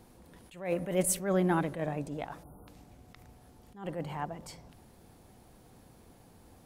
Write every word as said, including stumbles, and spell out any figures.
Right, but it's really not a good idea, not a good habit.